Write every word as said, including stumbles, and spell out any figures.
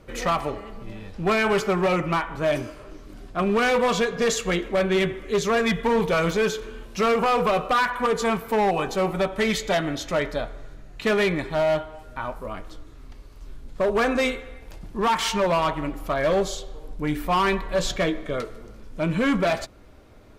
Travel. Yeah. Where was the roadmap then? And where was it this week when the Israeli bulldozers drove over backwards and forwards over the peace demonstrator, killing her outright? But when the rational argument fails, we find a scapegoat. And who better